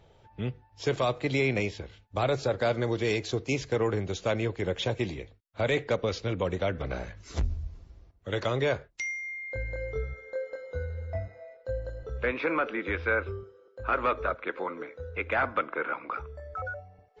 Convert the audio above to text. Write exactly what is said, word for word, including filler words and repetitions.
हुँ? सिर्फ आपके लिए ही नहीं सर, भारत सरकार ने मुझे एक सौ तीस करोड़ हिंदुस्तानियों की रक्षा के लिए हर एक का पर्सनल बॉडीगार्ड बनाया है। अरे कहां गया? टेंशन मत लीजिए सर, हर वक्त आपके फोन में एक ऐप बनकर रहूंगा।